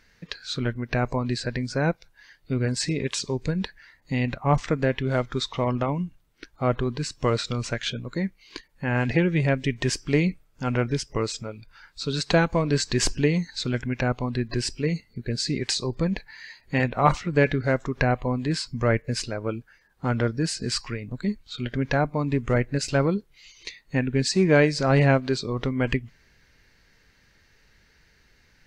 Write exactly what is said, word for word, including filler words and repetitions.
So let me tap on the settings app. You can see it's opened, and after that you have to scroll down uh, to this personal section. Okay, and here we have the display under this personal. So just tap on this display. So let me tap on the display. You can see it's opened, and after that you have to tap on this brightness level under this screen. Okay, so let me tap on the brightness level, and you can see guys, I have this automatic